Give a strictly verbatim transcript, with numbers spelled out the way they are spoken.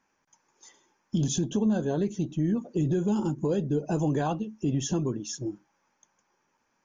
Il se tourna vers l'écriture et devint un poète de avant-garde et du symbolisme.